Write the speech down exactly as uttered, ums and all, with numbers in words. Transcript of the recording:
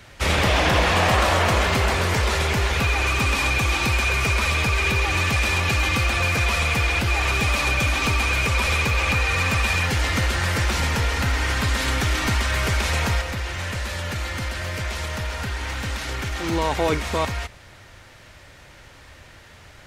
Allahu Akbar.